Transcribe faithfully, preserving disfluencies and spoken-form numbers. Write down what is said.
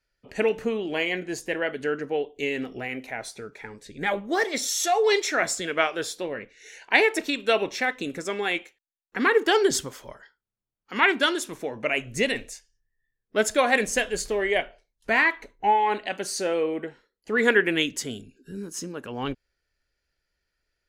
Piddlepoo land this dead rabbit dirigible in Lancaster County. Now, what is so interesting about this story? I have to keep double checking because I'm like, I might have done this before. I might have done this before, but I didn't. Let's go ahead and set this story up. Back on episode three hundred eighteen. Doesn't that seem like a long